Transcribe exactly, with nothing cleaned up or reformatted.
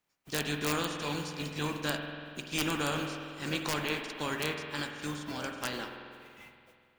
The deuterostomes include the echinoderms, hemichordates, chordates, and a few smaller phyla.